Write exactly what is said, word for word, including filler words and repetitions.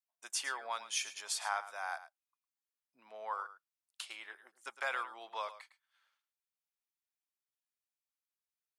the tier one should just have that more cater, the better rule book.